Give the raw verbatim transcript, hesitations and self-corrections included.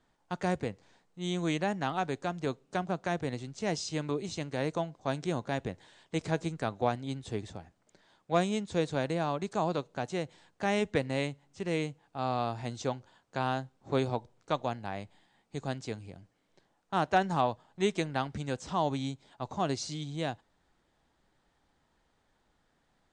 啊，改变，因为咱人还未感到感觉改变的时阵，这生物一先甲你讲环境有改变，你较紧甲原因找出来。原因找出来了后，你较好就甲这改变的这个呃现象，甲恢复到原来迄款情形。啊，等候你已经人闻到臭味，啊，看到死鱼啊。